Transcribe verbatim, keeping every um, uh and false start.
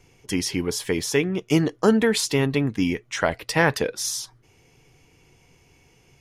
difficulties he was facing in understanding the Tractatus.